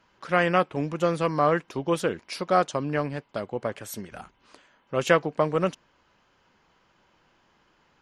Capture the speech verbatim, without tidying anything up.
우크라이나 동부전선 마을 두 곳을 추가 점령했다고 밝혔습니다. 러시아 국방부는